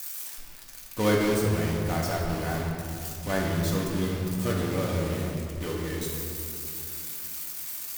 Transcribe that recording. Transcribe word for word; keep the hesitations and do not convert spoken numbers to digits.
各位弟兄姊妹，大家平安，欢迎收听二零二二年六月